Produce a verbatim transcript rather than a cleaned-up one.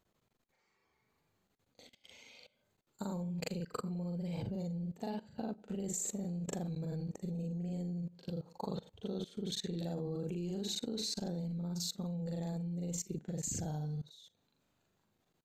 Aunque como desventaja presentan mantenimientos costosos y laboriosos, además son grandes y pesados.